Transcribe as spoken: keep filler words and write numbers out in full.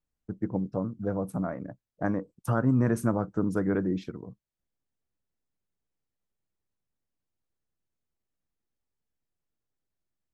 Tıbbi komutan ve vatan haini. Yani tarihin neresine baktığımıza göre değişir bu.